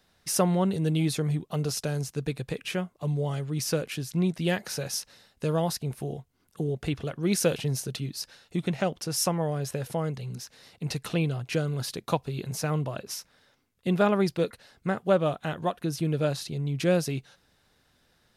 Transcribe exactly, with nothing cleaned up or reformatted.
someone in the newsroom who understands the bigger picture and why researchers need the access they're asking for, or people at research institutes who can help to summarise their findings into cleaner journalistic copy and sound bites. In Valerie's book, Matt Weber at Rutgers University in New Jersey